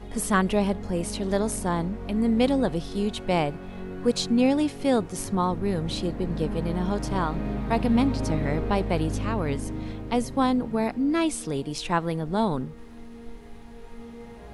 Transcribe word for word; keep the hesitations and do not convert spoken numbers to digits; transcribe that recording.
Cassandra had placed her little son in the middle of a huge bed, which nearly filled the small room she had been given in a hotel recommended to her by Betty Towers as one where nice ladies traveling alone